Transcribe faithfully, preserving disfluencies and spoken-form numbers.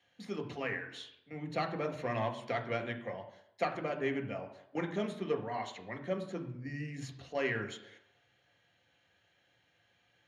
to the players. We talked about the front office. We talked about Nick Krall. Talked about David Bell. When it comes to the roster, when it comes to these players,